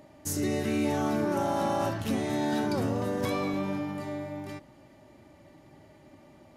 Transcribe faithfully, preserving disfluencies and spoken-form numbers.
City on rock and roll.